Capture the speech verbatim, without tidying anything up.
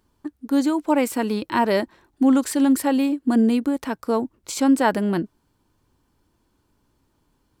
गोजौ फरायसालि आरो मुलुगसोलोंसालि मोन्नैबो थाखोआव थिसनजादोंमोन।